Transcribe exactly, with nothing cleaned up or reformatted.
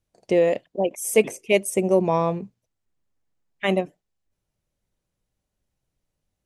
do it. Like six kids, single mom, kind of.